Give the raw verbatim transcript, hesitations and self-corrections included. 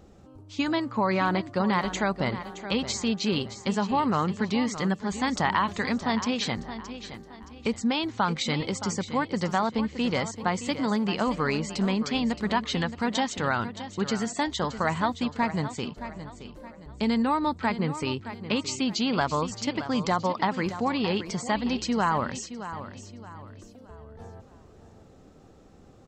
Human chorionic gonadotropin, H C G, is a hormone produced in the placenta after implantation. Its main function is to support the developing fetus by signaling the ovaries to maintain the production of progesterone, which is essential for a healthy pregnancy. In a normal pregnancy, H C G levels typically double every forty-eight to seventy-two hours.